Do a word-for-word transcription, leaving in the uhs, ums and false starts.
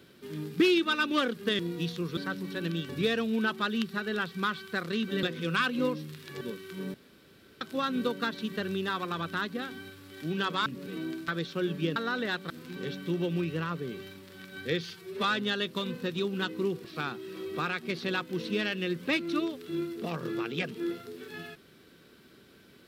¡Viva la muerte! Y sus, a sus enemigos dieron una paliza de las más terribles legionarios. Cuando casi terminaba la batalla, una bala atravesó el viento, le atra... estuvo muy grave. España le concedió una cruz para que se la pusiera en el pecho por valiente.